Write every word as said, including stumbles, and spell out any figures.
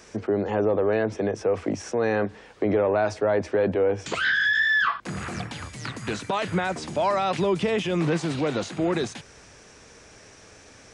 Improvement has all the ramps in it, so if we slam, we can get our last rides read to us. Despite Matt's far-out location, this is where the sport is